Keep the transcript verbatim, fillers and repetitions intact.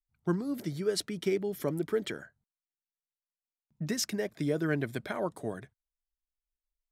Remove the U S B cable from the printer. Disconnect the other end of the power cord